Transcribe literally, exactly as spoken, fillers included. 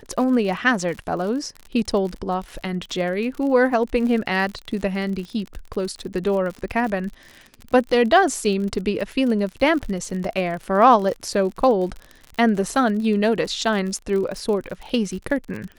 It's only a hazard, fellows, he told Bluff and Jerry, who were helping him add to the handy heap close to the door of the cabin. But there does seem to be a feeling of dampness in the air for all it's so cold, and the sun, you notice, shines through a sort of hazy curtain,